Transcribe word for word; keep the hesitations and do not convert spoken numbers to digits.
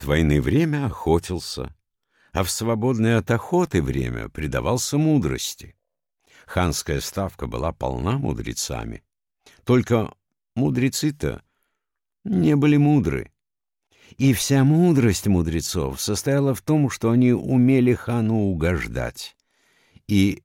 от войны время охотился, а в свободное от охоты время предавался мудрости. Ханская ставка была полна мудрецами. Только мудрецы-то не были мудры. И вся мудрость мудрецов состояла в том, что они умели хану угождать. И